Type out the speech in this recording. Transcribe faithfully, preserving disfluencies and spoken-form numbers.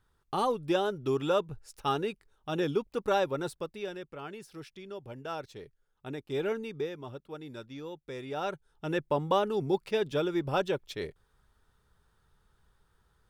આ ઉદ્યાન દુર્લભ, સ્થાનિક અને લુપ્તપ્રાય વનસ્પતિ અને પ્રાણીસૃષ્ટિનો ભંડાર છે અને કેરળની બે મહત્ત્વની નદીઓ પેરિયાર અને પમ્બાનું મુખ્ય જલવિભાજક છે.